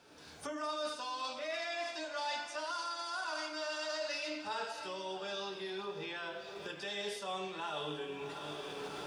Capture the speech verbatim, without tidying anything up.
For our song is the right time, early in Padstow will you hear the day song loud and clear.